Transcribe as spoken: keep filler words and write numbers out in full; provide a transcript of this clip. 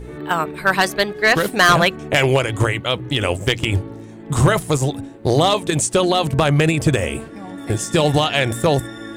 um, her husband, Griff, Griff Malik. Yeah. And what a great, uh, you know, Vicky. Griff was loved and still loved by many today. And still, lo- and still